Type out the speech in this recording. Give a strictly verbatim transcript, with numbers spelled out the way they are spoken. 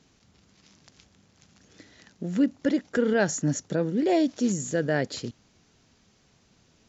Вы прекрасно справляетесь с задачей.